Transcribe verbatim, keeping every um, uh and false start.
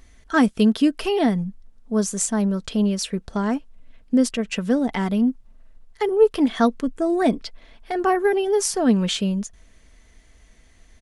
"I think you can," was the simultaneous reply, Mister Travilla adding, "and we can help with the lint and by running the sewing machines."